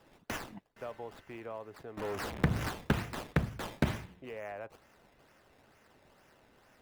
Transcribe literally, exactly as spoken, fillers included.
Double speed all the symbols. Yeah, that's